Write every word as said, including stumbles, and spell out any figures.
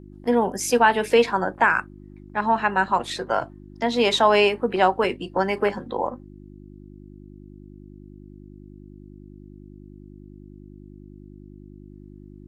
那种西瓜就非常的大，然后还蛮好吃的，但是也稍微会比较贵，比国内贵很多。